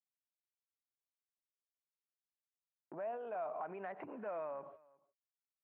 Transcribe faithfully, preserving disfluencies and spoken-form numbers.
Well, uh, I mean, I think the